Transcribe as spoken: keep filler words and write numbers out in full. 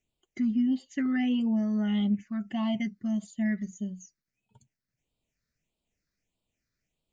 to use the railway line for guided bus services.